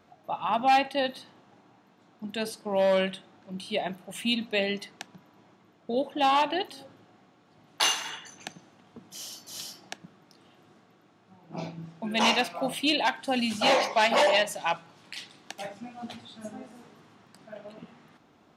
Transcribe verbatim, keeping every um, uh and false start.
bearbeitet, runterscrollt und hier ein Profilbild hochladet. Und wenn ihr das Profil aktualisiert, speichert er es ab.